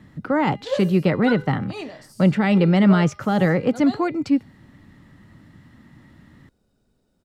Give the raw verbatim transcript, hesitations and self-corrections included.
regret should you get rid of them. When trying to minimize clutter, it's important to